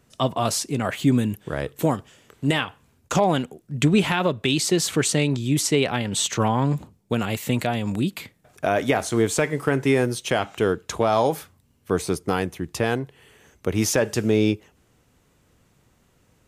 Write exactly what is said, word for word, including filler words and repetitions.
of us in our human right. form. Now, Colin, do we have a basis for saying you say I am strong when I think I am weak? Uh, yeah, so we have Second Corinthians chapter twelve, verses nine through ten. But he said to me,